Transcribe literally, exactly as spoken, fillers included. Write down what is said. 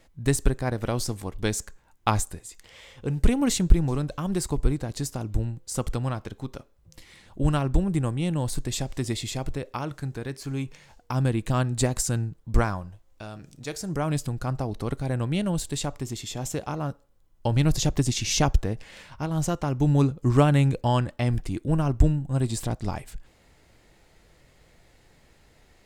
despre care vreau să vorbesc astăzi. În primul și în primul rând am descoperit acest album săptămâna trecută. Un album din o mie nouă sute șaptezeci și șapte al cântărețului american Jackson Browne. Jackson Browne este un cantautor care în o mie nouă sute șaptezeci și șase a la... o mie nouă sute șaptezeci și șapte a lansat albumul Running on Empty, un album înregistrat live.